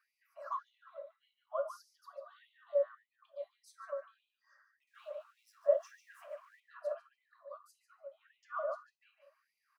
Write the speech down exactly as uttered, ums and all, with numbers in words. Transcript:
for you. Once, once we land there, you get sort of the these adventures, you think, okay, that's what I'm going to do. Once these are going to be jobs with me.